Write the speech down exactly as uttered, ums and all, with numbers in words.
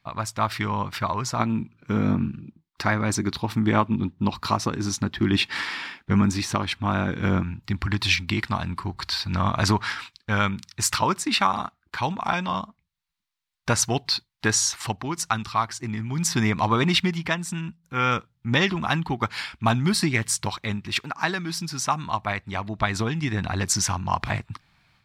was da für, für Aussagen ähm, teilweise getroffen werden. Und noch krasser ist es natürlich, wenn man sich, sag ich mal, ähm, den politischen Gegner anguckt. Ne? Also ähm, es traut sich ja kaum einer, das Wort des Verbotsantrags in den Mund zu nehmen. Aber wenn ich mir die ganzen äh, Meldungen angucke, man müsse jetzt doch endlich und alle müssen zusammenarbeiten. Ja, wobei sollen die denn alle zusammenarbeiten?